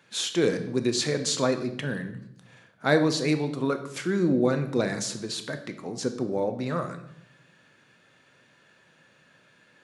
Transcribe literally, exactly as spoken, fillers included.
stood with his head slightly turned, I was able to look through one glass of his spectacles at the wall beyond.